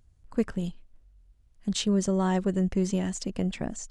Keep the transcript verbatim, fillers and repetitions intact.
quickly, and she was alive with enthusiastic interest.